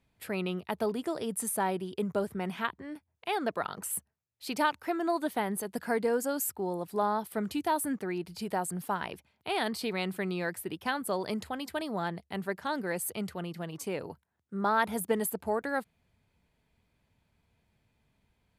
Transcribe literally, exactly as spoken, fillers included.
training at the Legal Aid Society in both Manhattan and the Bronx. She taught criminal defense at the Cardozo School of Law from two thousand three to two thousand five, and she ran for New York City Council in twenty twenty-one and for Congress in twenty twenty-two. Maud has been a supporter of